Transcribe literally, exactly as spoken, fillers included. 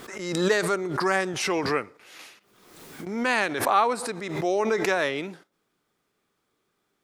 eleven grandchildren. Man, if I was to be born again,